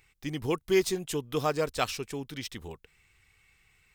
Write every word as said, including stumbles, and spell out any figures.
তিনি ভোট পেয়েছেন চোদ্দ হাজার চারশো চৌত্রিশটি ভোট।